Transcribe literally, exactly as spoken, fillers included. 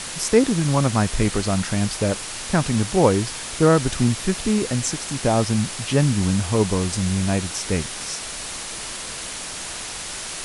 stated in one of my papers on tramps that, counting the boys, there are between fifty and sixty thousand genuine hobos in the United States.